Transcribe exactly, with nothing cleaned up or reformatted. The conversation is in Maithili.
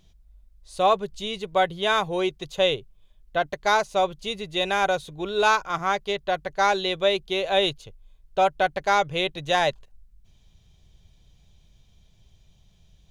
सभ चीज बढ़िआँ होइत छै, टटका सभचीज जेना रसगुल्ला अहाँके टटका लेबयके अछि तऽ टटका भेट जायत।